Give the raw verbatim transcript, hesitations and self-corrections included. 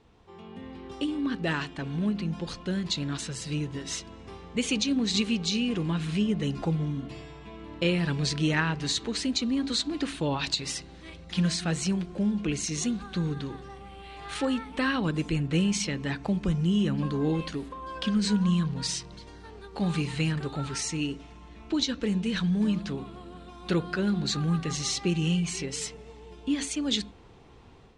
Em uma data muito importante em nossas vidas, decidimos dividir uma vida em comum. Éramos guiados por sentimentos muito fortes, que nos faziam cúmplices em tudo. Foi tal a dependência da companhia um do outro que nos unimos. Convivendo com você, pude aprender muito, trocamos muitas experiências e, acima de